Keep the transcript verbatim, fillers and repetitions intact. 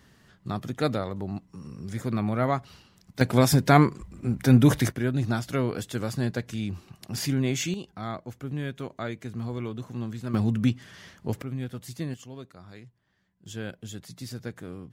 napríklad, alebo východná Morava, tak vlastne tam ten duch tých prírodných nástrojov ešte vlastne je taký silnejší a ovplyvňuje to, aj keď sme hovorili o duchovnom význame hudby, ovplyvňuje to cítenie človeka, hej? Že, že cíti sa tak